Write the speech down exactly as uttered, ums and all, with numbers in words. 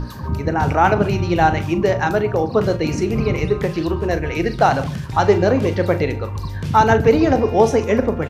இதனால் ராணுவ ரீதியிலான இந்த அமெரிக்க ஒப்பந்தத்தை சிவிலியன் எதிர்க்கட்சி உறுப்பினர்கள் எதிர்த்தாலும் அது நிறைவேற்றப்பட்டிருக்கும். ஆனால் பெரிய அளவு ஓசை எழுப்பப்பட்டு